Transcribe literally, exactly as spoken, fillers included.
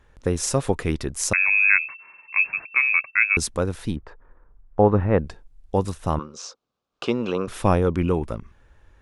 They suffocated by the feet, or the head, or the thumbs, kindling fire below them.